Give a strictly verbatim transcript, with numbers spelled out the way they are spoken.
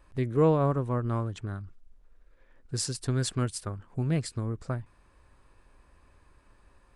They grow out of our knowledge, ma'am. This is to Miss Murdstone, who makes no reply.